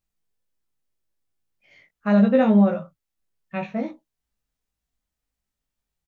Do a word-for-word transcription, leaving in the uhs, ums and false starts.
على باب العمارة. عارفاه؟